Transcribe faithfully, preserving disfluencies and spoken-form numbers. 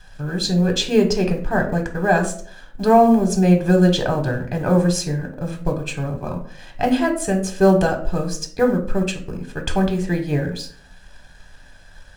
in which he had taken part like the rest, Dron was made village elder and overseer of Bogucharovo, and had since filled that post irreproachably for twenty-three years.